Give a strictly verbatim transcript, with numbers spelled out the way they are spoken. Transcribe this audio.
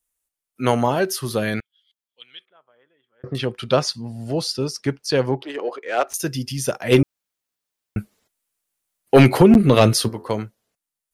normal zu sein. Und mittlerweile, ich weiß nicht, ob du das wusstest, gibt es ja wirklich auch Ärzte, die diese ein, um Kunden ranzubekommen.